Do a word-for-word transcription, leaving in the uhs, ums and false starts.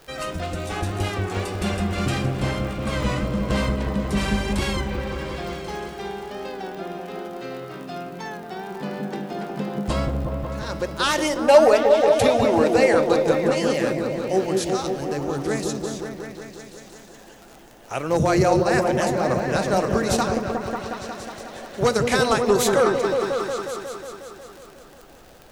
But I didn't know it until we were there, but the men over in Scotland, they wear dresses. I don't know why y'all laughing. That's not a, that's not a pretty sight. Well, they're kind of like little skirts.